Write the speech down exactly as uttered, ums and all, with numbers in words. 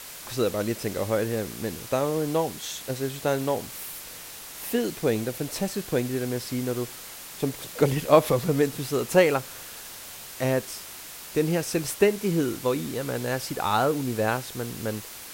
Jeg sidder bare lige og tænker højt her, men der er jo enormt, altså jeg synes, der er enormt fed point, der er fantastisk point i det der med at sige, når du, som går lidt op for mig, mens du sidder og taler, at den her selvstændighed, hvor i at man er sit eget univers, man, man,